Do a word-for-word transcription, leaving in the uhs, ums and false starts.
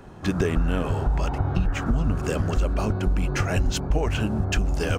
did they know but each one of them was about to be transported to their